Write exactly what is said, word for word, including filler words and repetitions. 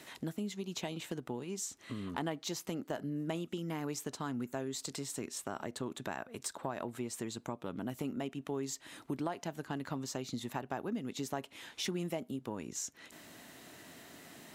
nothing's really changed for the boys. Mm. And I just think that maybe now is the time with those statistics that I talked about. It's quite obvious there is a problem. And I think maybe boys would like to have the kind of conversations we've had about women, which is like, should we invent new boys?